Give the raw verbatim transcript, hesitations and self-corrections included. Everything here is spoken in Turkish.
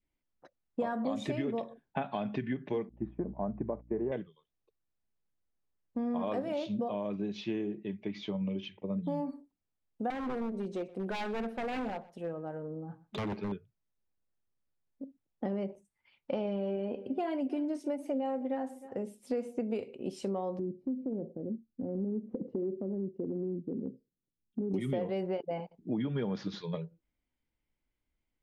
A- Ya bu şey Antibiyotik, bu ha, antibiyotik kesiyorum, antibakteriyel bir olarak. Hmm, Ağız evet için, bu ağız şey enfeksiyonları için falan iyi. hmm, ben de onu diyecektim. Gargara falan yaptırıyorlar onunla. Tabii tabii. Evet. Ee, Yani gündüz mesela biraz e, stresli bir işim olduğu için şey yaparım. E, Melisa çayı falan içerim, iyi gelir. Melisa, Uyumuyor. rezene. Uyumuyor musun sonra?